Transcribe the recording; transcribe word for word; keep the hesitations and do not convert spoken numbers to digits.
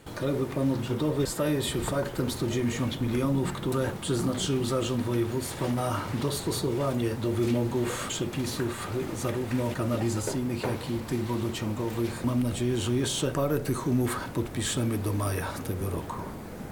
Krajowy Plan Odbudowy staje się faktem sto dziewięćdziesiąt milionów, które przeznaczył Zarząd Województwa na dostosowanie do wymogów przepisów zarówno kanalizacyjnych, jak i tych wodociągowych. Mam nadzieję, że jeszcze parę tych umów podpiszemy do maja tego roku.